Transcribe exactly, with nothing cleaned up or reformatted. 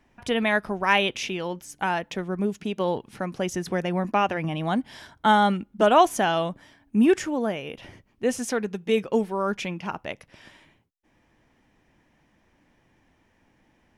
Captain America riot shields uh, to remove people from places where they weren't bothering anyone. Um, but also mutual aid. This is sort of the big overarching topic.